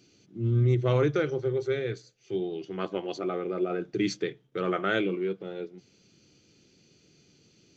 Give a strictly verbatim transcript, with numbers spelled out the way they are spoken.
Mi favorito de José José es su, su más famosa, la verdad, la del Triste, pero la nada del olvido también es